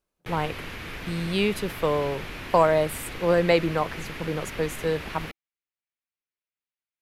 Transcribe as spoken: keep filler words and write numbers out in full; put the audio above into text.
like, beautiful forest, although maybe not, 'cause you're probably not supposed to have